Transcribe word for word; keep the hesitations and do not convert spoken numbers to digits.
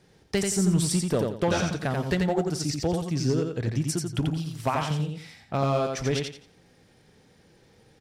Те са носител, точно да. така, но те могат да се използват и за редица други важни а, човешки